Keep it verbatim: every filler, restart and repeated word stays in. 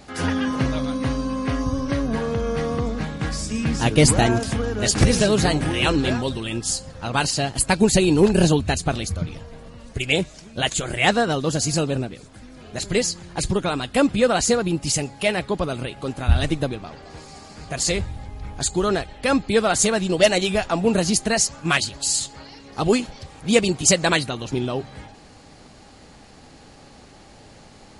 Aquest any, després de dos anys realment molt dolents, el Barça està aconseguint uns resultats per la història. Primer, la xorreada del dos a sis al Bernabéu. Després, es proclama campió de la seva vint-i-cinquena Copa del Rei contra l'Atlètic de Bilbao. Tercer, es corona campió de la seva dinovena Lliga amb uns registres màgics. Avui, dia vint-i-set de maig del dos mil nou,